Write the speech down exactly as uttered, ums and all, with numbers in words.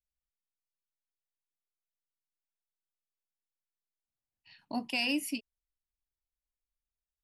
Ok, sí.